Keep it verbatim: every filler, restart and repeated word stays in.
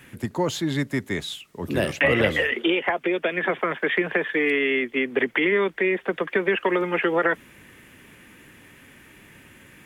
Δικός συζητητής ο κύριος ναι, ε, ε, Είχα πει όταν ήσασταν στη σύνθεση την τριπλή ότι είστε το πιο δύσκολο δημοσιογράφο.